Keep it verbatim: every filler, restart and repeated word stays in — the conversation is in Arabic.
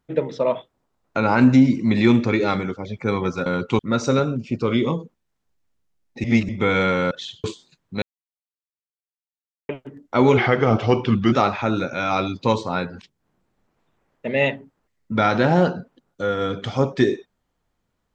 جدا بصراحه. انا عندي مليون طريقه اعمله، فعشان كده ما بزهق. مثلا في طريقه تجيب آه، اول حاجه هتحط البيض على الحله، آه، على الطاسه عادي. تمام. بعدها آه، تحط